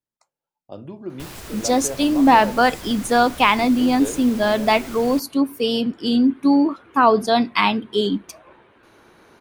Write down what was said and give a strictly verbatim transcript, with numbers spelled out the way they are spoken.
En double mixte, la paire Justin Bieber Margaret is a Canadian Urtel singer that rose to fame in two thousand eight.